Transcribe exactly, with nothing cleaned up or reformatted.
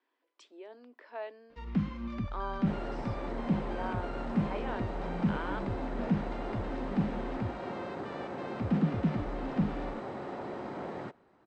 können und ja, feiern und umarmen können.